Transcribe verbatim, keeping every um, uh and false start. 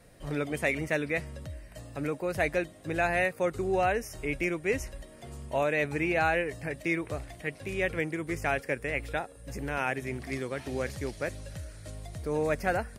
हम लोग ने साइकिलिंग चालू किया। हम लोग को साइकिल मिला है for two hours eighty rupees और एवरी आवर थर्टी थर्टी या ट्वेंटी रुपीज़ चार्ज करते हैं एक्स्ट्रा, जितना आवर्स इंक्रीज होगा टू आवर्स के ऊपर। तो अच्छा था,